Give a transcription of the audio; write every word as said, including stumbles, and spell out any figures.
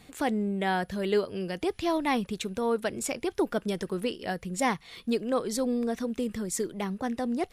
Phần uh, thời lượng uh, tiếp theo này thì chúng tôi vẫn sẽ tiếp tục cập nhật tới quý vị uh, thính giả những nội dung uh, thông tin thời sự đáng quan tâm nhất